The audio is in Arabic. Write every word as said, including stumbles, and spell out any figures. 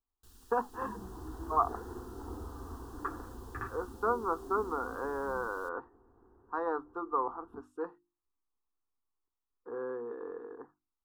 استنى استنى آه... حاجة بتبدأ بحرف الس. آه...